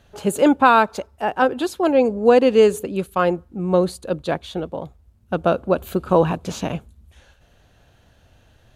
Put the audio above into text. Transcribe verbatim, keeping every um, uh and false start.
his impact. I'm just wondering what it is that you find most objectionable about what Foucault had to say.